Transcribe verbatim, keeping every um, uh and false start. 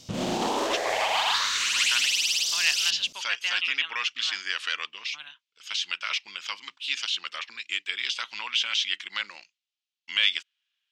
Ωραία, να σας πω θα, κάτι θα άλλο. Θα γίνει πρόσκληση ναι. ενδιαφέροντος. Ωραία. Θα συμμετάσχουν, θα δούμε ποιοι θα συμμετάσχουν. Οι εταιρείες θα έχουν όλες ένα συγκεκριμένο μέγεθος.